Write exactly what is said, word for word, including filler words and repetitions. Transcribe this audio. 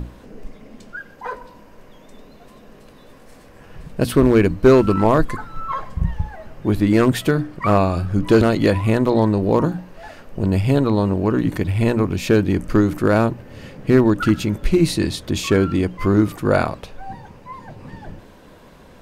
That's one way to build a mark with a youngster uh, who does not yet handle on the water. When they handle on the water, you could handle to show the approved route. Here we're teaching pieces to show the approved route.